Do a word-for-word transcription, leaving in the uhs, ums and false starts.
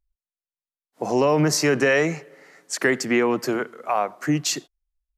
Well, hello, Missio Dei. It's great to be able to uh, preach